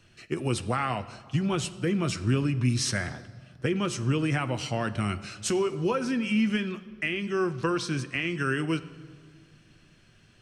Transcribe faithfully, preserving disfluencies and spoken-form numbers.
It was, wow, you must, they must really be sad. They must really have a hard time. So it wasn't even anger versus anger. It was